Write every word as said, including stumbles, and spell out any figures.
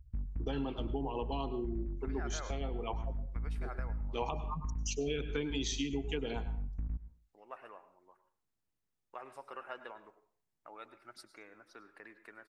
دايما قلبهم على بعض مبقاش في وكله عداوه، بيشتغل، ولو حد مبقاش في عداوه من لو حد بعض. عطل شويه التاني يشيله كده يعني. طب والله حلو يا عم والله. واحد بيفكر يروح يقدم عندكم او يقدم في نفس الك... نفس الكارير كده،